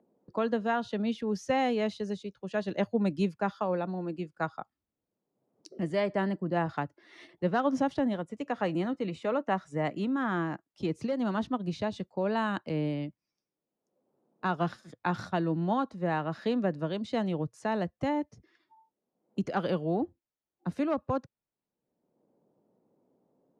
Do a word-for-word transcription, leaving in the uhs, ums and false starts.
כל דבר שמישהו עושה, יש איזושהי תחושה של איך הוא מגיב ככה, או למה הוא מגיב ככה. אז זו הייתה נקודה אחת. דבר נוסף שאני רציתי ככה, עניין אותי לשאול אותך, זה האם, ה... כי אצלי אני ממש מרגישה שכל ה... הערכ... החלומות והערכים והדברים שאני רוצה לתת, התערערו, אפילו הפודקאסט,